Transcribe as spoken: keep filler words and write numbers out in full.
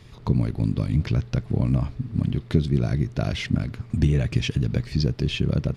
komoly gondaink lettek volna, mondjuk közvilágítás, meg bérek és egyebek fizetésével. Tehát